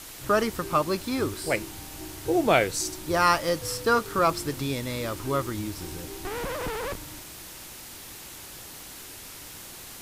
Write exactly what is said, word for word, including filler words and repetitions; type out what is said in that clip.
ready for public use. Wait, almost? Yeah, it still corrupts the D N A of whoever uses it.